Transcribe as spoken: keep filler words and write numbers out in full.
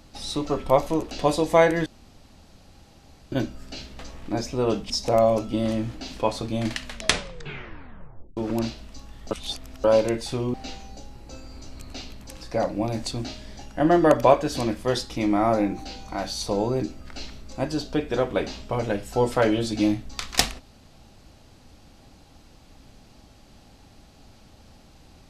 Super Puzzle, Puzzle Fighters. Nice little style game, puzzle game. One Rider two. It's got one and two. I remember I bought this when it first came out and I sold it. I just picked it up like about like four or five years ago.